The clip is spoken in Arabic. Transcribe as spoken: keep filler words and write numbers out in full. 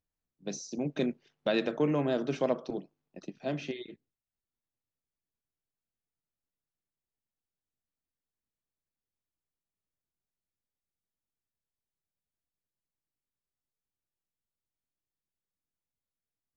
بس ممكن بعد ده كله ما ياخدوش ولا بطولة، ما تفهمش.